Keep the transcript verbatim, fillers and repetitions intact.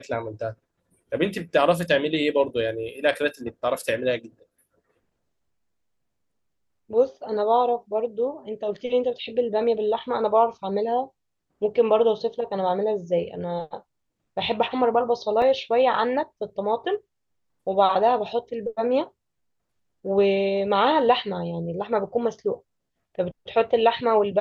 اكل عملتها. طب انت بتعرفي تعملي ايه برضو؟ يعني ايه الاكلات اللي بتعرفي تعمليها جدا؟ بص انا بعرف برضو، انت قلت لي انت بتحب الباميه باللحمه، انا بعرف اعملها. ممكن برضو اوصف لك انا بعملها ازاي. انا بحب احمر بقى البصلايه شويه عنك في الطماطم، وبعدها بحط الباميه ومعاها اللحمه، يعني اللحمه بتكون مسلوقه، فبتحط اللحمه